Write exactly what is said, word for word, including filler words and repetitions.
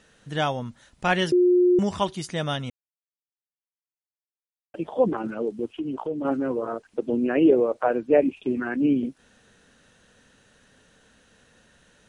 دراوم پارێز و خەڵکی سلێمانی خۆمانەوە بۆچوونی خۆمانەوە بە دڵنیاییەوە پارێزیاری سلێمانی